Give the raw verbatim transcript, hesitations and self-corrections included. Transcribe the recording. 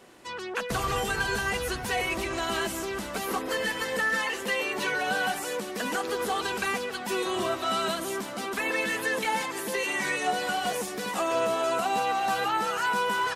I don't know where the lights are taking us, but something in the night is dangerous, and nothing's holding back the two of us. Baby, this is getting serious. Oh.